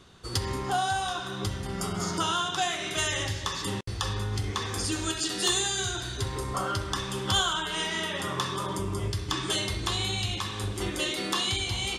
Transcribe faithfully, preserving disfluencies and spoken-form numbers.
Oh, oh baby, do what you do. Oh yeah, you make me, you make me